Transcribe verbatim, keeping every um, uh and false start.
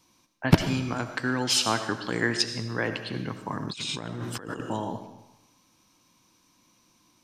A team of girls soccer players in red uniforms run for the ball.